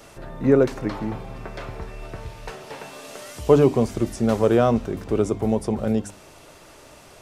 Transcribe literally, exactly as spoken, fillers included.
i elektryki. Podział konstrukcji na warianty, które za pomocą N X